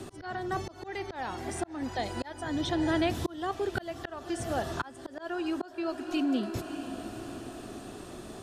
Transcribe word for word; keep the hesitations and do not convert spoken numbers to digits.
कामगारांना पकोडे तळा असं म्हणताय, याच अनुषंगाने कोल्हापूर कलेक्टर ऑफिसवर आज हजारो युवक युवतींनी